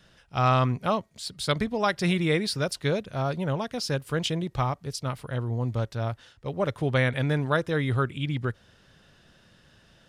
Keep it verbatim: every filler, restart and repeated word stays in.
Um, oh, some people like Tahiti eighty, so that's good. Uh, you know, like I said, French indie pop, it's not for everyone, but uh, but what a cool band. And then right there you heard Edie Brick.